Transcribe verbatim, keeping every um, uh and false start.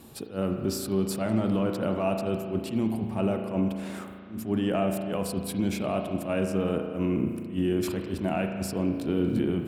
bis zu zweihundert Leute erwartet, wo Tino Kruppalla kommt und wo die AfD auf so zynische Art und Weise ähm, die schrecklichen Ereignisse und äh, die